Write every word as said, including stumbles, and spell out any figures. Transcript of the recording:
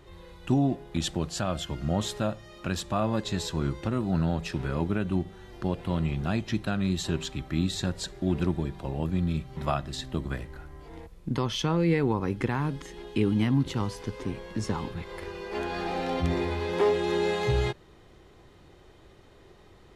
Tu, ispod Savskog mosta, prespavat će svoju prvu noć u Beogradu potonji najčitaniji srpski pisac u drugoj polovini dvadesetog veka. Došao je u ovaj grad i u njemu će ostati zauvek.